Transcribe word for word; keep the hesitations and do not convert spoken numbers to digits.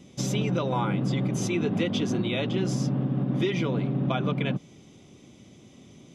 see the lines. You can see the ditches and the edges visually by looking at